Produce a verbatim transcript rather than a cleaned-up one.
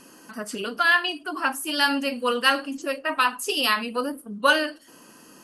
কথা ছিল, তো আমি তো ভাবছিলাম যে গোলগাল কিছু একটা পাচ্ছি, আমি বোধহয় ফুটবল